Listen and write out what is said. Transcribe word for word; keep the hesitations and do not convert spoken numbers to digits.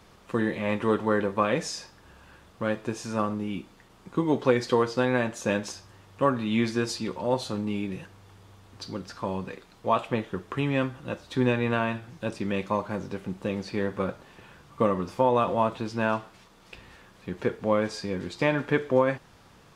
for your Android Wear device. Right, this is on the Google Play Store. It's ninety-nine cents. In order to use this, you also need it's what it's called a Watchmaker Premium. That's two ninety-nine. That's you make all kinds of different things here, but we're going over the Fallout watches now. So your Pip-Boys. So you have your standard Pip-Boy.